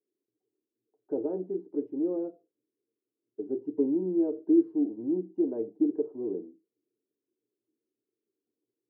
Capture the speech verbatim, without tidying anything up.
Казанців спричинила заціпеніння в тишу в місті на кілька хвилин.